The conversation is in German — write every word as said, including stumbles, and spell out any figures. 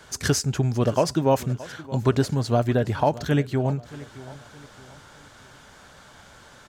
Das Christentum wurde rausgeworfen und Buddhismus war wieder die Hauptreligion.